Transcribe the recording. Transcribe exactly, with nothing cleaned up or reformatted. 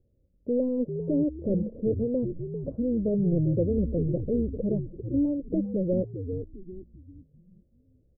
ꯀ꯭ꯂꯥꯁꯇ ꯀꯟꯁꯦꯞ ꯑꯃ ꯈꯪꯕ ꯉꯝꯗꯕ ꯃꯇꯝꯗ ꯑꯩ ꯈꯔ ꯂꯥꯡꯇꯛꯅꯕ